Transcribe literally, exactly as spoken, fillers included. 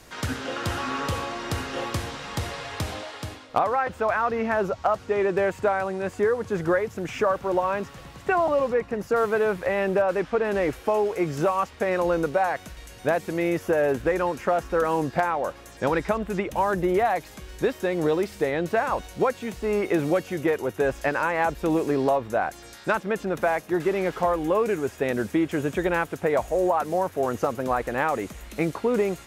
All right, so Audi has updated their styling this year, which is great. Some sharper lines, still a little bit conservative, and uh, they put in a faux exhaust panel in the back. That to me says they don't trust their own power. Now when it comes to the R D X, this thing really stands out. What you see is what you get with this, and I absolutely love that. Not to mention the fact you're getting a car loaded with standard features that you're going to have to pay a whole lot more for in something like an Audi, including